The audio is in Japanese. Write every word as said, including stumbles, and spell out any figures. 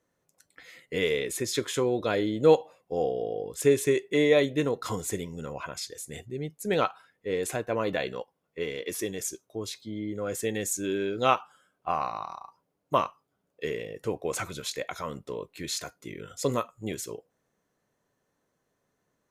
えー、摂食障害の生成 エーアイ でのカウンセリングのお話ですね。で、みっつめが、えー、埼玉医大の、えー、エスエヌエス、公式の エスエヌエス が、あまあ、えー、投稿を削除してアカウントを休止したっていう、そんなニュースを